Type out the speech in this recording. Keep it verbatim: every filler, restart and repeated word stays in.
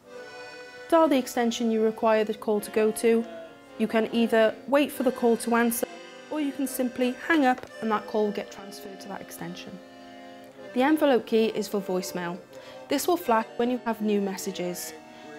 Dial the extension you require the call to go to. You can either wait for the call to answer, or you can simply hang up and that call will get transferred to that extension. The envelope key is for voicemail. This will flash when you have new messages.